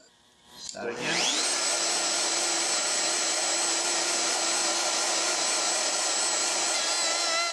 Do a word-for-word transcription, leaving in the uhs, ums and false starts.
That again.